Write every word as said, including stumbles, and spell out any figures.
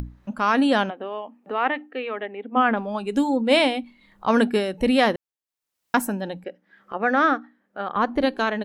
காலியானதோ துவாரகையோட நிர்மாணமோ எதுவுமே அவனுக்கு தெரியாது. சந்தனுக்கு அவனா ஆத்திரக்காரனுக்கு